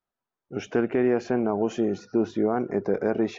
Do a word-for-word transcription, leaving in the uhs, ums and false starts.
Ustelkeria zen nagusi instituzioan eta herri xehean.